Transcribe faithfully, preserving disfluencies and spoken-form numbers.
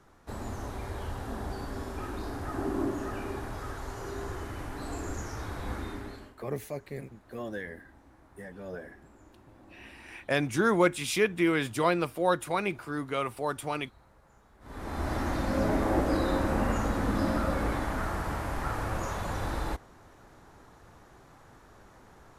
Go to fucking go there. Yeah, go there. And Drew, what you should do is join the four twenty crew. Go to four twenty.